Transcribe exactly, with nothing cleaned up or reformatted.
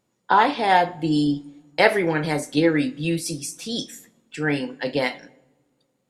I had the everyone has Gary Busey's teeth dream again.